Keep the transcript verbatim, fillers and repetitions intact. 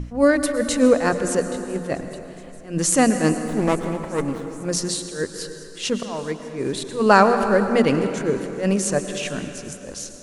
Words were too apposite to the event, and the sentiment to make in accordance with Missus Sturt's chivalric views to allow of her admitting the truth of any such assurance as this.